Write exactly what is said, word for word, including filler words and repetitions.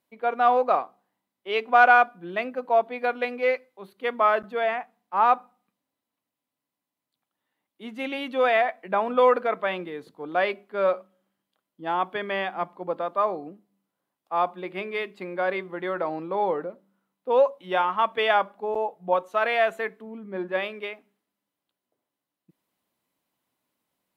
करना होगा। एक बार आप लिंक कॉपी कर लेंगे, उसके बाद जो है आप इजीली जो है डाउनलोड कर पाएंगे इसको। लाइक यहाँ पे मैं आपको बताता हूँ, आप लिखेंगे चिंगारी वीडियो डाउनलोड, तो यहाँ पे आपको बहुत सारे ऐसे टूल मिल जाएंगे।